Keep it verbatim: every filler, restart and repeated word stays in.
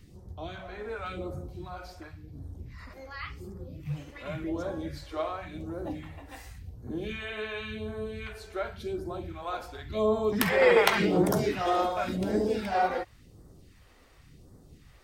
I made it out of plastic. Plastic? And when it's dry and ready, it stretches like an elastic. Oh, yeah.